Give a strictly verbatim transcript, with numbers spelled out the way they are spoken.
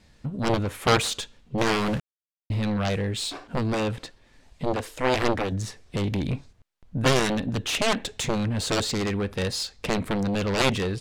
one of the first known hymn writers who lived in the three hundreds A D. Then, the chant tune associated with this came from the Middle Ages,